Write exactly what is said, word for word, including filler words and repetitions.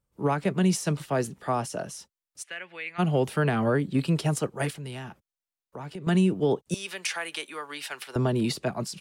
Rocket Money simplifies the process. Instead of waiting on hold for an hour, you can cancel it right from the app. Rocket Money will even try to get you a refund for the money you spent on subscriptions.